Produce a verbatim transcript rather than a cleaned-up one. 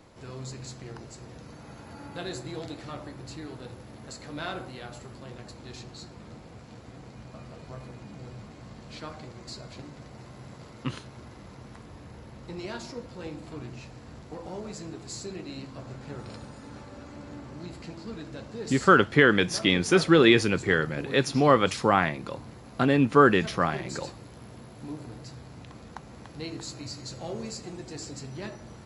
those experiencing it. That is the only concrete material that has come out of the astroplane expeditions. Apart from one shocking exception. In the astroplane footage, we're always in the vicinity of the pyramid. We've concluded that this... You've heard of pyramid schemes. This really isn't a pyramid. It's more of a triangle. An inverted triangle. Movement. Native species always in the distance, and yet